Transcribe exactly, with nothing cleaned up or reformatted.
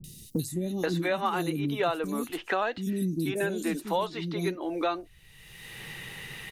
Es wäre, es wäre eine ideale Möglichkeit, Ihnen den vorsichtigen Umgang